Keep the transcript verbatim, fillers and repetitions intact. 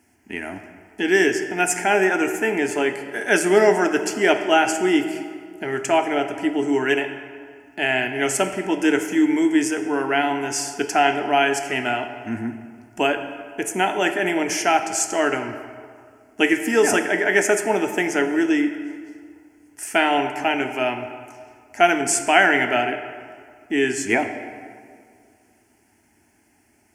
You know? It is. And that's kind of the other thing is like, as we went over the tee-up last week, and we were talking about the people who were in it, and, you know, some people did a few movies that were around this, the time that Rise came out, mm-hmm. but it's not like anyone shot to stardom. Like, it feels yeah. like, I, I guess that's one of the things I really found kind of, um, kind of inspiring about it, is... Yeah.